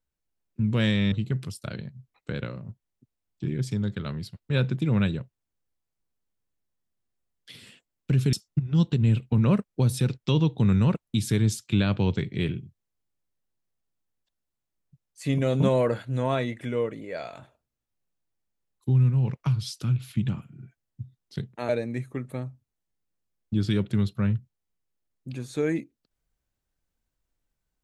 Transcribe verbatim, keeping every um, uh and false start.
Bueno, y que pues está bien, pero yo digo siendo que lo mismo. Mira, te tiro una yo. ¿Prefieres no tener honor o hacer todo con honor y ser esclavo de él? Sin ¿Cómo? honor no hay gloria. Con honor hasta el final. Sí, Aren, disculpa. yo soy Optimus Prime. Yo soy